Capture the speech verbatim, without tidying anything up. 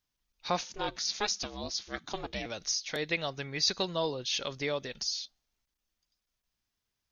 Hoffnag's festivals were comedy events trading on the musical knowledge of the audience.